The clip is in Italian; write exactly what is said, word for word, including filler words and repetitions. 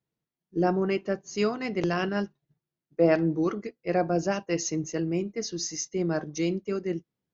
La monetazione dell'Anhalt-Bernburg era basata essenzialmente sul sistema argenteo del